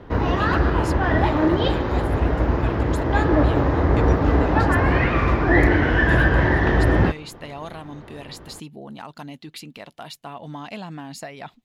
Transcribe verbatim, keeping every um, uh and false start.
töistä ja oravan pyörästä sivuun ja alkaneet yksinkertaistaa omaa elämäänsä ja